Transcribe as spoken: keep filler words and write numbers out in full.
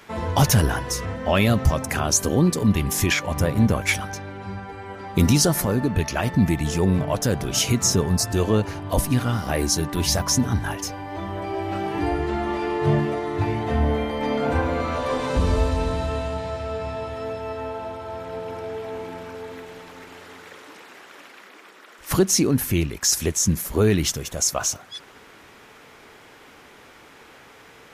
Otterland, euer Podcast rund um den Fischotter in Deutschland. In dieser Folge begleiten wir die jungen Otter durch Hitze und Dürre auf ihrer Reise durch Sachsen-Anhalt. Fritzi und Felix flitzen fröhlich durch das Wasser.